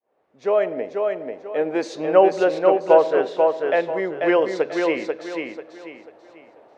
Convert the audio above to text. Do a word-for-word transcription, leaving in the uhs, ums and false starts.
Join me, join me in this noblest of causes, and we will succeed.